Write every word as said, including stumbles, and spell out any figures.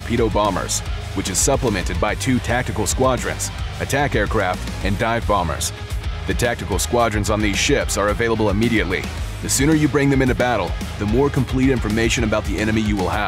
torpedo bombers, which is supplemented by two tactical squadrons, attack aircraft, and dive bombers. The tactical squadrons on these ships are available immediately. The sooner you bring them into battle, the more complete information about the enemy you will have.